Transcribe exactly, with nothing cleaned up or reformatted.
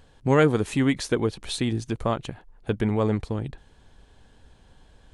Moreover, the few weeks that were to precede his departure had been well employed.